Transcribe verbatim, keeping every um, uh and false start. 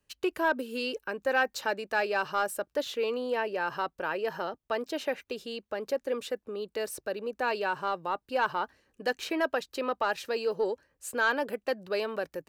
शिटिकाभिः अन्तराच्छादितायाः सप्तश्रेणीयायाः प्रायः पञ्चषष्टिः पञ्चत्रिंशत् मीटर्स् परिमितायाः वाप्याः दक्षिणपश्चिमपार्श्वयोः स्नानघट्टद्वयं वर्तते।